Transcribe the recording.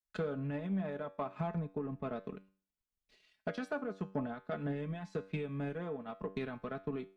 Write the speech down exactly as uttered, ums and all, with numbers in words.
că Neemia era paharnicul împăratului. Aceasta presupunea ca Neemia să fie mereu în apropierea împăratului,